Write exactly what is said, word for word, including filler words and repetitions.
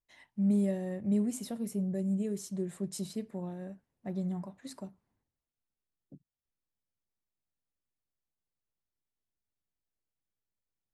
Mais, euh, mais oui, c'est sûr que c'est une bonne idée aussi de le fructifier pour euh, bah, gagner encore plus, quoi.